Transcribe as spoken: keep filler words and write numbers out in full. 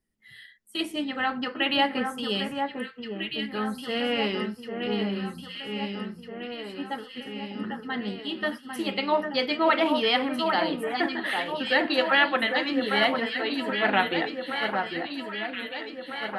Sí, sí, yo creo, yo creería que sí es. Entonces, eh, eh, sí, tam- eh, unas manillitas. Sí, ya tengo, ya tengo varias ideas en mi cabeza. Tú sabes que yo para ponerme mis ideas, yo soy súper rápida, súper rápida.